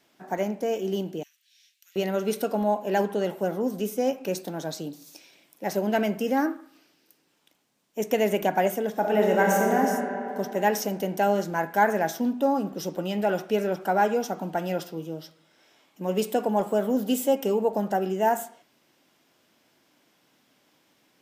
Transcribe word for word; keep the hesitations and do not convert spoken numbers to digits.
transparente y limpia. Pues bien, hemos visto cómo el auto del juez Ruz dice que esto no es así. La segunda mentira es que desde que aparecen los papeles de Bárcenas, Cospedal se ha intentado desmarcar del asunto, incluso poniendo a los pies de los caballos a compañeros suyos. Hemos visto cómo el juez Ruz dice que hubo contabilidad